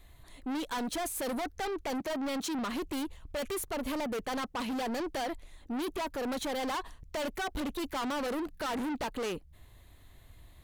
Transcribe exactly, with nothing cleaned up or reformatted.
मी आमच्या सर्वोत्तम तंत्रज्ञांची माहिती प्रतिस्पर्ध्याला देताना पाहिल्यानंतर मी त्या कर्मचाऱ्याला तडकाफडकी कामावरून काढून टाकले.